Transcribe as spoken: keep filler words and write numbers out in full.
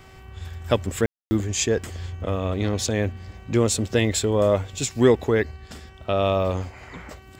helping friends move and shit. Uh, you know what I'm saying? Doing some things. So uh, just real quick, uh,